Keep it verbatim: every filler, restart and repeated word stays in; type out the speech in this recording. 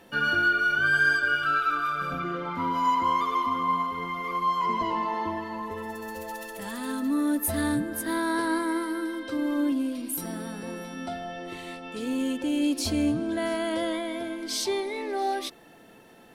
清泪